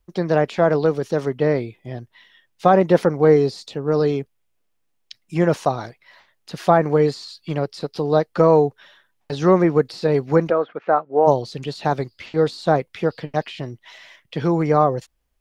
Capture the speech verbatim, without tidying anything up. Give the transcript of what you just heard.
something that I try to live with every day, and finding different ways to really unify, to find ways, you know, to, to let go, as Rumi would say, windows without walls, and just having pure sight, pure connection to who we are with